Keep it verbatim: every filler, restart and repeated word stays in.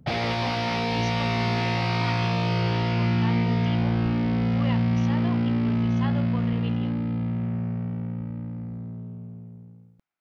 Fue acusado y procesado por rebelión.